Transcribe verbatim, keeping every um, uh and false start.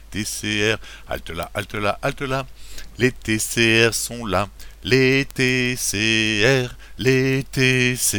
T C R, halte là, halte là, halte là. Les T C R sont là. Les T C R, les T C R.